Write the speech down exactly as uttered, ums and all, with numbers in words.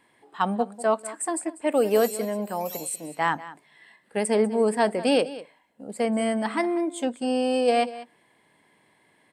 반복적 착상 실패로 이어지는 경우들이 있습니다. 그래서 일부 의사들이 요새는 한 주기에